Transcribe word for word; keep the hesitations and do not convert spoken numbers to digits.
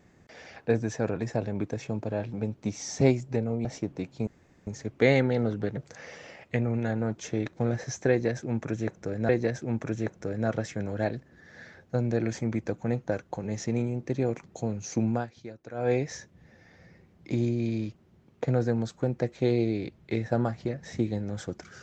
Les deseo realizar la invitación para el veintiséis de noviembre a las siete y quince p m Nos veremos en Una noche con las estrellas, un proyecto de estrellas, un proyecto de narración oral, donde los invito a conectar con ese niño interior, con su magia otra vez, y que nos demos cuenta que esa magia sigue en nosotros.